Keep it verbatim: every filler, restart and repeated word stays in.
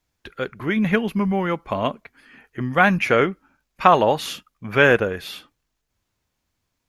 At Green Hills Memorial Park in Rancho Palos Verdes.